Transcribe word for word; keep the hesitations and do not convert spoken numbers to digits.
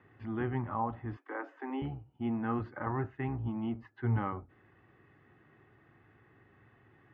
He's living out his destiny. He knows everything he needs to know.